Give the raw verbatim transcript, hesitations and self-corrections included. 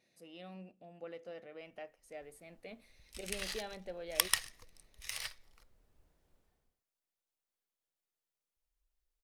conseguir un, un boleto de reventa que sea decente, definitivamente voy a ir.